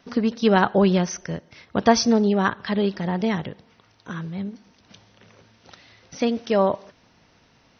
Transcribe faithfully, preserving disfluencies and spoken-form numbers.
くびきは追いやすく、私の荷は軽いからである。アーメン。宣教。